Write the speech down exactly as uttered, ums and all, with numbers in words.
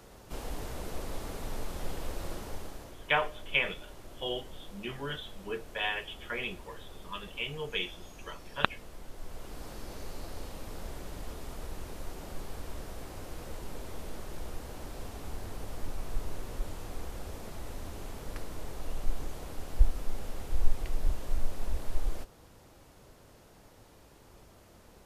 Scouts Canada holds numerous wood badge training courses on an annual basis throughout the country.